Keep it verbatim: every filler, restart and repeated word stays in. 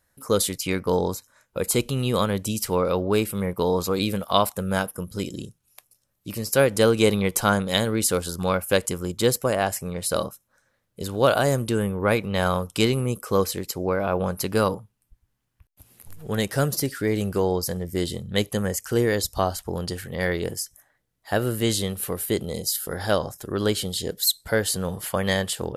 closer to your goals, or taking you on a detour away from your goals or even off the map completely. You can start delegating your time and resources more effectively just by asking yourself, is what I am doing right now getting me closer to where I want to go? When it comes to creating goals and a vision, make them as clear as possible in different areas. Have a vision for fitness, for health, relationships, personal, financial,